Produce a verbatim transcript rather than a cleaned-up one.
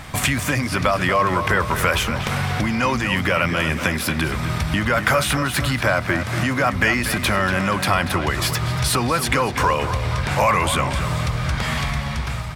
A few things about the auto repair professional. We know that you've got a million things to do. You've got customers to keep happy, you've got bays to turn, and no time to waste. So let's go, Pro. AutoZone.